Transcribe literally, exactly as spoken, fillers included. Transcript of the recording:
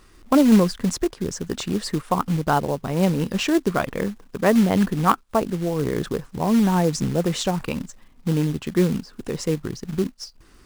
One of the most conspicuous of the chiefs who fought in the Battle of Miami assured the writer that the red men could not fight the warriors with long knives and leather stockings, meaning the dragoons with their sabers and boots.